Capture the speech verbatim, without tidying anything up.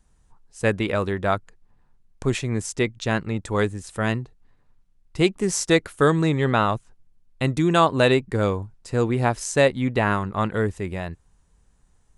said the Elder Duck, pushing the stick gently towards his friend. "Take this stick firmly in your mouth, and do not let it go till we have set you down on earth again."